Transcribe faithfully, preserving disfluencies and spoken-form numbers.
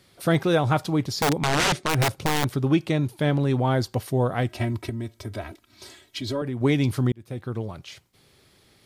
Frankly, I'll have to wait to see what my wife might have planned for the weekend family-wise before I can commit to that. She's already waiting for me to take her to lunch.